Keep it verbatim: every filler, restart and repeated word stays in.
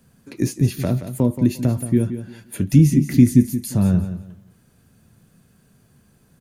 ist nicht verantwortlich dafür, für diese Krise zu zahlen.